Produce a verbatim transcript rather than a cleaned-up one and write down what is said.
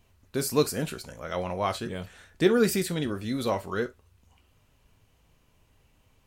this looks interesting. Like, I want to watch it. Yeah. Didn't really see too many reviews off rip.